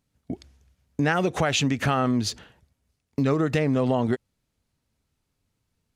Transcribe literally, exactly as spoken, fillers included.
Now the question becomes, Notre Dame no longer